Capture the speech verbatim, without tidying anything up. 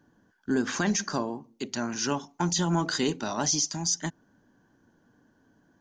Le Frenchcore est un genre entièrement créé par assistance informatique.